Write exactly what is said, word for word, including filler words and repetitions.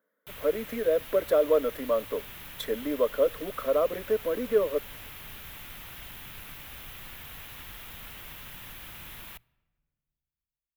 ફરીથી રેમ્પ પર ચાલવા નથી માંગતો. છેલ્લી વખત હું ખરાબ રીતે પડી ગયો હતો.